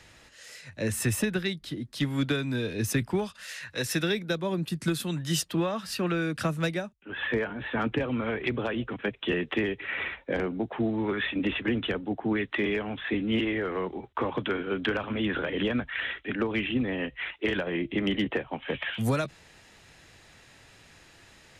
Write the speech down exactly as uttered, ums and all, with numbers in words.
C'est Cédric qui vous donne ces cours. Cédric, d'abord une petite leçon d'histoire sur le Krav Maga. C'est un, c'est un terme hébraïque en fait qui a été euh, beaucoup. C'est une discipline qui a beaucoup été enseignée euh, au corps de, de l'armée israélienne et de l'origine est, est, là, est, est militaire en fait. Voilà.